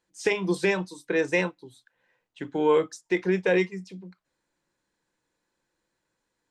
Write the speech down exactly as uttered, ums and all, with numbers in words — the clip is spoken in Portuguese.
cem, duzentos, trezentos. Tipo, eu acreditaria que, tipo,